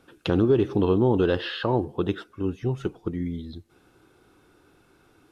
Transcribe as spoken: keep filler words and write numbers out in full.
Qu'un nouvel effondrement de la chambre d'explosion se produise.